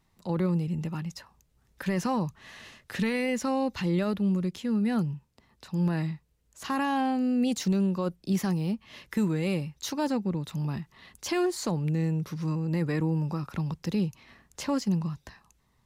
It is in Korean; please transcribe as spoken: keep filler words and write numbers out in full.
어려운 일인데 말이죠. 그래서 그래서 반려동물을 키우면 정말 사람이 주는 것 이상의 그 외에 추가적으로 정말 채울 수 없는 부분의 외로움과 그런 것들이 채워지는 것 같아요.